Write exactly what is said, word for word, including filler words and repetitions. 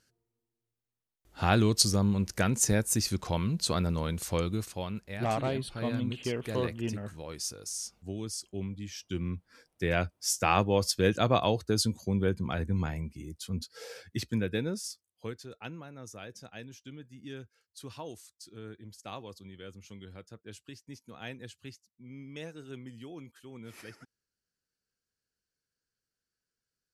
Hallo zusammen und ganz herzlich willkommen zu einer neuen Folge von R T Empire mit Galactic Voices, wo es um die Stimmen der Star Wars Welt, aber auch der Synchronwelt im Allgemeinen geht. Und ich bin der Dennis, heute an meiner Seite eine Stimme, die ihr zuhauf äh, im Star Wars Universum schon gehört habt. Er spricht nicht nur ein, er spricht mehrere Millionen Klone, vielleicht